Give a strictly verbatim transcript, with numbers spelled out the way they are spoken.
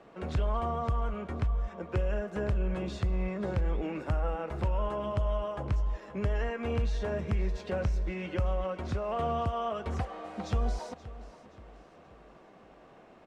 جان به دل میشینه اون حرفات، نمیشه هیچ کس بیاد جات جز